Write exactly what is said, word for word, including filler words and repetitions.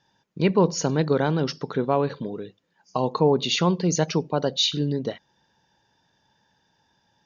"Niebo od samego rana już pokrywały chmury, a około dziesiątej zaczął padać silny deszcz."